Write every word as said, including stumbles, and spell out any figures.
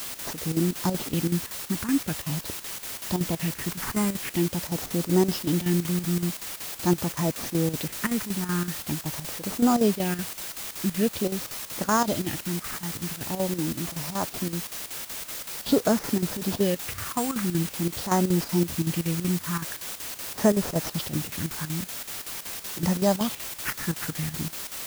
zugehen, als eben mit Dankbarkeit. Dankbarkeit für dich selbst, Dankbarkeit für die Menschen in deinem Leben, Dankbarkeit für das alte Jahr, Dankbarkeit für das neue Jahr. Und wirklich gerade in der Adventszeit unsere Augen und unsere Herzen zu öffnen für diese Tausenden von kleinen Geschenken, die wir jeden Tag völlig selbstverständlich empfangen. Und da wieder wach zu werden.